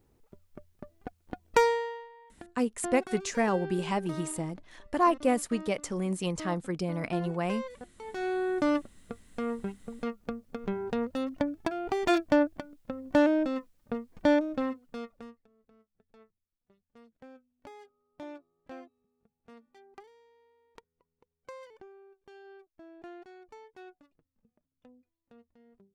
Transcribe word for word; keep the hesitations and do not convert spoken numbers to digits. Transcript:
I expect the trail will be heavy, he said, but I guess we'd get to Lindsay in time for dinner anyway.